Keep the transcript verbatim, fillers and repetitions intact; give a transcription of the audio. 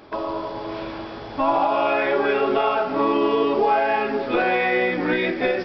I will not move when flame wreath is